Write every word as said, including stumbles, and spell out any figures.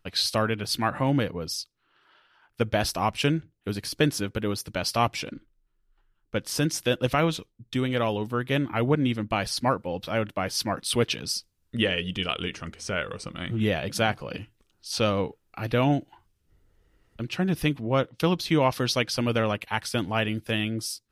like started a smart home, it was the best option. It was expensive, but it was the best option. But since then, if I was doing it all over again, I wouldn't even buy smart bulbs. I would buy smart switches. Yeah, you do like Lutron Kaseya or something. Yeah, exactly. So I don't, I'm trying to think what Philips Hue offers, like some of their like accent lighting things.